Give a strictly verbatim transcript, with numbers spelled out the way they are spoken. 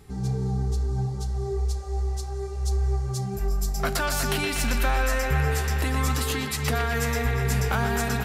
I tossed the keys to the valley, they ruled the streets of Cali. I had a